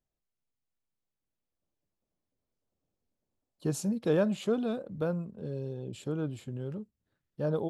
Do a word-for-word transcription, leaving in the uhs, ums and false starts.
Kesinlikle, yani şöyle ben e, şöyle düşünüyorum. Yani o